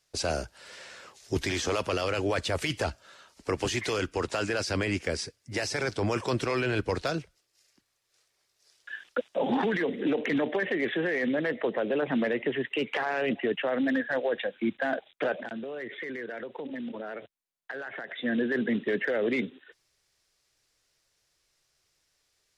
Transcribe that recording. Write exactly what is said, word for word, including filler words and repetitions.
pasada. Utilizó la palabra guachafita a propósito del Portal de las Américas. ¿Ya se retomó el control en el portal? Julio, lo que no puede seguir sucediendo en el Portal de las Américas es que cada veintiocho armen esa guachafita tratando de celebrar o conmemorar a las acciones del veintiocho de abril.